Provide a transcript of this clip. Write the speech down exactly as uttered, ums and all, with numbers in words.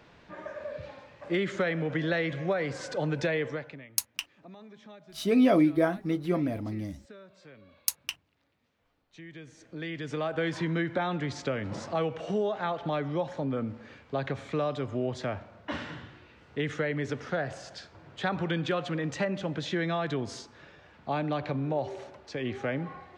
Ephraim will be laid waste on the day of reckoning. Chieng yawiga ne jio mer mang'eny. Judah's leaders are like those who move boundary stones. I will pour out my wrath on them like a flood of water. Ephraim is oppressed, trampled in judgment, intent on pursuing idols. I'm like a moth to Ephraim,